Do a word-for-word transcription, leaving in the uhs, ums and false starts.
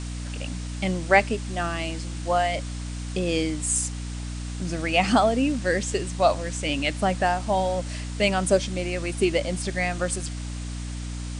and recognize what is the reality versus what we're seeing. It's like that whole thing on social media. We see the Instagram versus